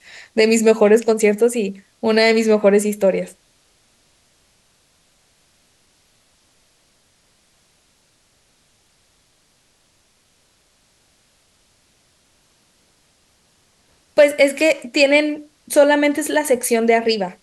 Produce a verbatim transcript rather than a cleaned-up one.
de mis mejores conciertos y una de mis mejores historias. Pues es que tienen solamente es la sección de arriba.